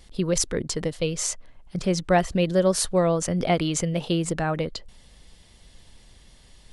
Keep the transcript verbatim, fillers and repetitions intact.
he whispered to the face, and his breath made little swirls and eddies in the haze about it.